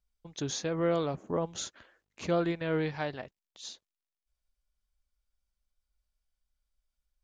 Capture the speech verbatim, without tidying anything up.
home to several of Rome's culinary highlights.